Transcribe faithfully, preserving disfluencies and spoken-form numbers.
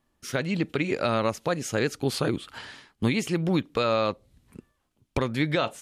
сходили при распаде Советского Союза. Но если будет продвигаться